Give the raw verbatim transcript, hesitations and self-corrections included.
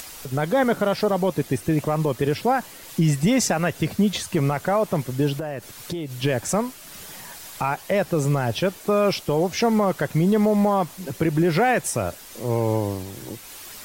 Ногами хорошо работает, из тэквондо перешла. И здесь она техническим нокаутом побеждает Кейт Джексон. А это значит, что, в общем, как минимум приближается